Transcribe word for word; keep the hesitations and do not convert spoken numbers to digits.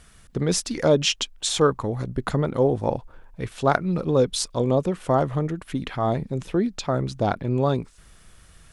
The misty-edged circle had become an oval, a flattened ellipse another five hundred feet high and three times that in length.